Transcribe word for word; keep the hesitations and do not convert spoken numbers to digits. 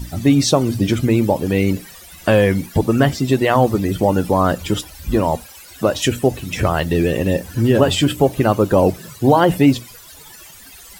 these songs, they just mean what they mean. Um, but the message of the album is one of like, just, you know, let's just fucking try and do it, innit? Yeah. Let's just fucking have a go. Life is